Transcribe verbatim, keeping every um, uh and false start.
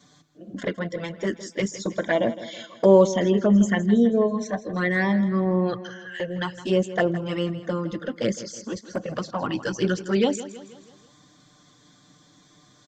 frecuentemente, es súper raro, o salir con mis amigos a tomar algo, a alguna fiesta, algún evento. Yo creo que esos son mis pasatiempos favoritos. ¿Y los tuyos?